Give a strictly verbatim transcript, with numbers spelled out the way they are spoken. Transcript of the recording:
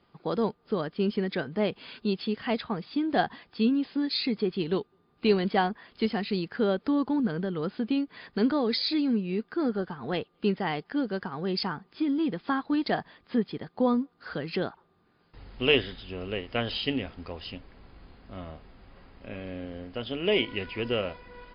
活动做精心的准备，以期开创新的吉尼斯世界纪录。丁文江就像是一颗多功能的螺丝钉，能够适用于各个岗位，并在各个岗位上尽力地发挥着自己的光和热。累是觉得累，但是心里很高兴，嗯，呃，但是累也觉得